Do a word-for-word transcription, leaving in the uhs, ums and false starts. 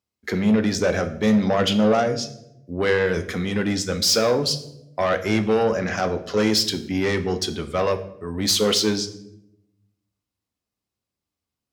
communities that have been marginalized, where the communities themselves are able and have a place to be able to develop resources